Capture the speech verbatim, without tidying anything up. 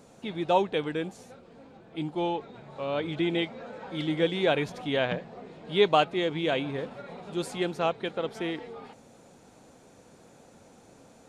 कि without evidence इनको ED ने इलीगली अरेस्ट किया है, ये बातें अभी आई है जो सीएम साहब के तरफ से